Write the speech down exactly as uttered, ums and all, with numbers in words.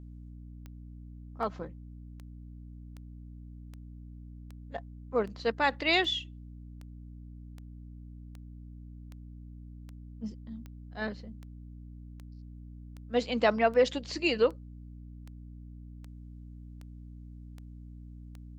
Qual foi? Pronto, é pá, três. Ah, sim. Mas então é melhor ver tudo seguido.